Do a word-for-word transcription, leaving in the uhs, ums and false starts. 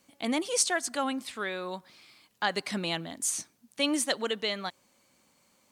And then he starts going through uh, the commandments, things that would have been like